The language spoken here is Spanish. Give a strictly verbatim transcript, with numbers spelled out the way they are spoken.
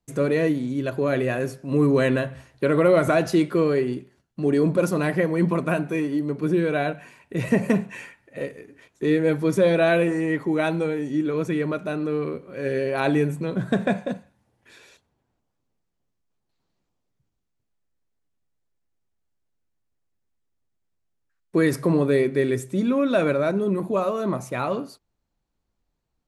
historia y, y la jugabilidad es muy buena. Yo recuerdo cuando estaba chico y murió un personaje muy importante y me puse a llorar. Eh, Sí, me puse a llorar y jugando y luego seguía matando eh, aliens, ¿no? Pues como de, del estilo, la verdad no, no he jugado demasiados.